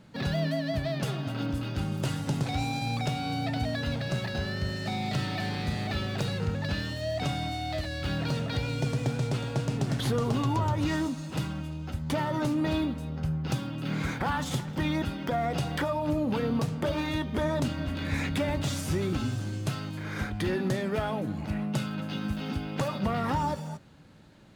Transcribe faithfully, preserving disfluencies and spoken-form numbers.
So who are you telling me I should be back home with my baby? Can't you see, did me wrong, broke my heart.